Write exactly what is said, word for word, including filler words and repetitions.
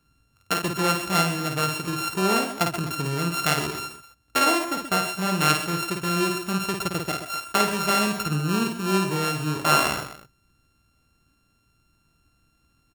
at the Georgetown University School of Continuing Studies. Four professional master's degrees and certificates are designed to meet you where you are.